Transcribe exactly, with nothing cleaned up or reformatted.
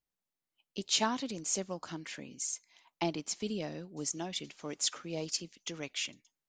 It charted in several countries, and its video was noted for its creative direction.